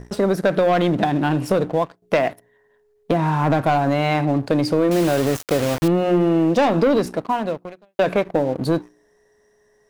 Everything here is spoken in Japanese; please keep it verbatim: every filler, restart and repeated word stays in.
私がぶつかって終わりみたいになりそうで怖くて。いやー、だからね、本当にそういう面のあれですけど。うーん、じゃあどうですか？カナダはこれから結構ずっ